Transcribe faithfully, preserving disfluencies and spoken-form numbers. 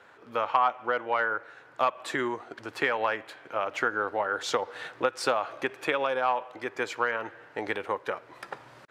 the hot red wire up to the taillight uh, trigger wire. So let's uh, get the taillight out, get this ran, and get it hooked up.